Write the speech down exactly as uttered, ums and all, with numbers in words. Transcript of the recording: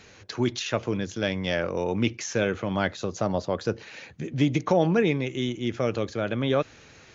Twitch har funnits länge och Mixer från Microsoft, samma sak. Så vi, vi kommer in i, i företagsvärlden, men jag